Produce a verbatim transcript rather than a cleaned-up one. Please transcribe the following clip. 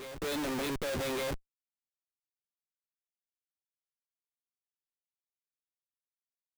पे नंबरिंग कर देंगे।